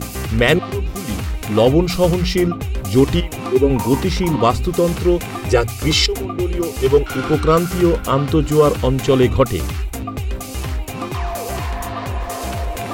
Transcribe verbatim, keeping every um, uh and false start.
ম্যানগ্রোভগুলি লবণ সহনশীল, জটিল এবং গতিশীল বাস্তুতন্ত্র যা গ্রীষ্মমণ্ডলীয় এবং উপক্রান্তীয় আন্তঃজোয়ার অঞ্চলে ঘটে।